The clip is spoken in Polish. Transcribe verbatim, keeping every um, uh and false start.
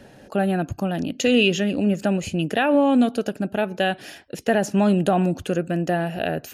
pokolenia na pokolenie. Czyli jeżeli u mnie w domu się nie grało, no to tak naprawdę teraz w moim domu, który będę